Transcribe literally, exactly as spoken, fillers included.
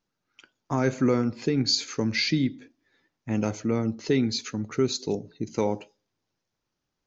"I've learned things from sheep, and I've learned things from Crystal," he thought.